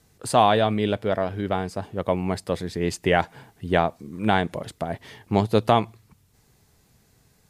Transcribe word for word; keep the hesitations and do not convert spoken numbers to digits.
saa ajaa millä pyörällä hyvänsä, joka on mun mielestä tosi siistiä ja näin poispäin. Mutta tota,